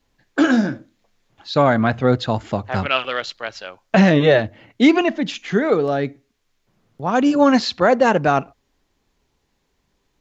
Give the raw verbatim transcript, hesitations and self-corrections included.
Sorry, my throat's all fucked Have up. Have another espresso. Yeah. Even if it's true, like, why do you want to spread that about